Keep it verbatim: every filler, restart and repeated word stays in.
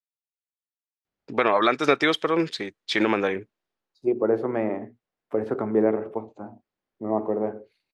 Bueno, hablantes nativos, perdón, sí, chino mandarín. Sí, por eso me, por eso cambié la respuesta. No me acordé.